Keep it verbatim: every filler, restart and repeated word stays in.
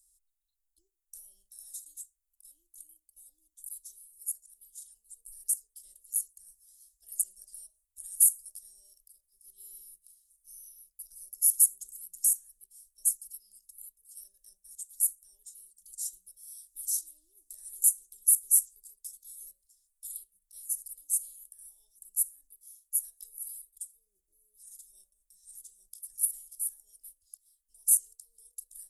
Então, eu acho que a gente, eu não tenho como dividir exatamente em alguns lugares que eu quero visitar. Por exemplo, aquela praça com aquela, com aquele, é, com aquela construção de vidro, sabe? Nossa, eu queria muito ir porque é, é a parte principal de Curitiba. Mas tinha um lugar em específico que eu queria ir, é, só que eu não sei a ordem, sabe? Sabe, eu vi, tipo, o Hard Rock, Hard Rock Café, que fala, né? Nossa, eu tô louca pra,